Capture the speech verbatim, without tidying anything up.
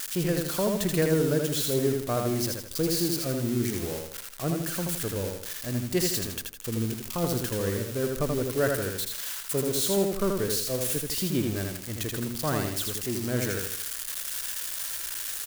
He has called together legislative bodies at places unusual, uncomfortable, and distant from the depository of their public records for the sole purpose of fatiguing them into compliance with his measure.